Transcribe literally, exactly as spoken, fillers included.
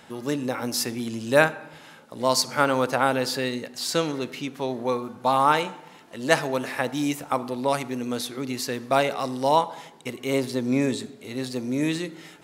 يُضِلَّ عَنْ سَبِيلِ اللَّهِ. Allah subhanahu wa ta'ala says, similar people will buy lahw al-hadith. Abdullah ibn Mas'ud, he said, by Allah, it is the music. It is the music